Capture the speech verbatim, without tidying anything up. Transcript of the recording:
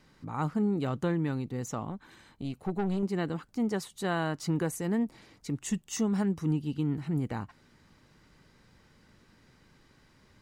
사십팔 명이 돼서 이 고공행진하던 확진자 숫자 증가세는 지금 주춤한 분위기이긴 합니다.